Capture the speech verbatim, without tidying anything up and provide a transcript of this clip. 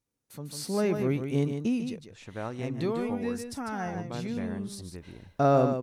from slavery in Egypt. Chevalier and during this time, Jews uh,